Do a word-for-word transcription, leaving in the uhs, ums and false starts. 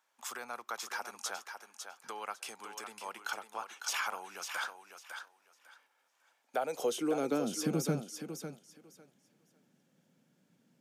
구레나루까지 다듬자 노랗게 물들인 머리카락과 잘 어울렸다. 나는 거실로 나가 새로 산 새로 산